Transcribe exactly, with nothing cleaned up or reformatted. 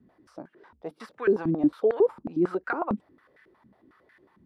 То есть использование слов, языка